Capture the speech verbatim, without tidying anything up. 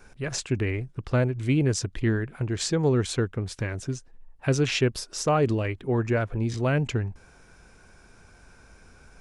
Yesterday, the planet Venus appeared under similar circumstances as a ship's sidelight or Japanese lantern.